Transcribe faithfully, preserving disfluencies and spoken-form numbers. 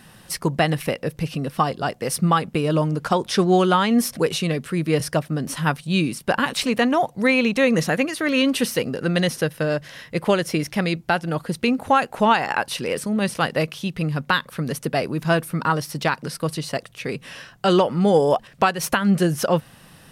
benefit of picking a fight like this might be along the culture war lines, which, you know, previous governments have used. But actually, they're not really doing this. I think it's really interesting that the Minister for Equalities, Kemi Badenoch, has been quite quiet, actually. It's almost like they're keeping her back from this debate. We've heard from Alistair Jack, the Scottish Secretary, a lot more by the standards of